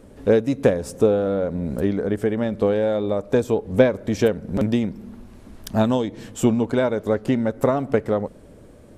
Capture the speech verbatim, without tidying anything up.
eh, di test. Eh, il riferimento è all'atteso vertice di Hanoi sul nucleare tra Kim e Trump e